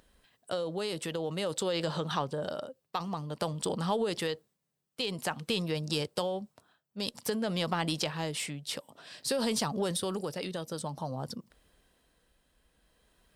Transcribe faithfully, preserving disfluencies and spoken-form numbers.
呃，我也觉得我没有做一个很好的帮忙的动作，然后我也觉得店长店员也都没真的没有办法理解他的需求，所以我很想问说，如果再遇到这状况我要怎么？